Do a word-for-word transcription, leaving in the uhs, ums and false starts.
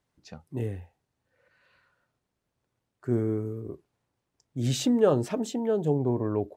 그렇죠. 네. 그 이십 년, 삼십 년 정도를 놓고